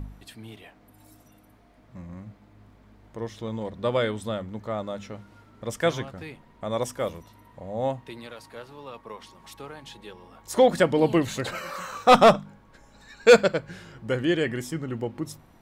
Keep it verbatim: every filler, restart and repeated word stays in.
в мире. Угу. Прошлый Нор. Давай узнаем. Ну-ка, она что? Расскажи-ка. Ну, а ты? Она расскажет. О. Ты не рассказывала о прошлом? Что раньше делала? Сколько у тебя было бывших? Доверие, агрессивное любопытство.